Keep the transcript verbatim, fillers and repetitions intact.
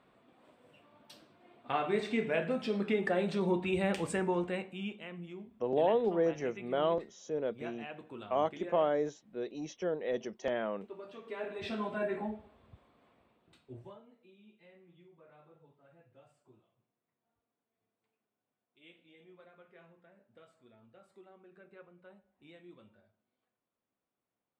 आवेश की वैद्युत चुंबकीय इकाई जो होती है उसे बोलते हैं E M U. The long ridge of Mount Sunabi occupies the eastern edge of town. तो बच्चों क्या रिलेशन होता है देखो, वन E M U बराबर होता है दस कूलम. एक E M U बराबर क्या होता है दस कूलम. दस कूलम मिलकर क्या बनता है E M U बनता है.